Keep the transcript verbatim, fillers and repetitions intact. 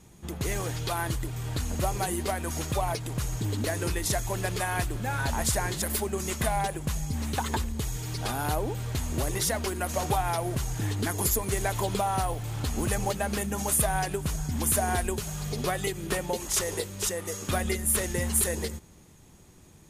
ewe bantu bamayiba lokukwatu njalo leshakona nalo ashanja fulu nikalo awu walisha bwena bawawu nakusongela komao ule mona menu musalu musalu balimbe momchele chele balinsele nsele